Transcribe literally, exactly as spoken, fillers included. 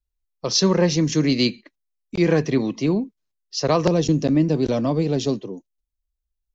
El seu règim jurídic i retributiu serà el de l'Ajuntament de Vilanova i la Geltrú.